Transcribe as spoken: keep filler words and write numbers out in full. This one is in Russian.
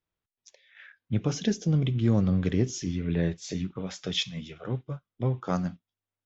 Непосредственным регионом Греции является Юго-Восточная Европа, Балканы.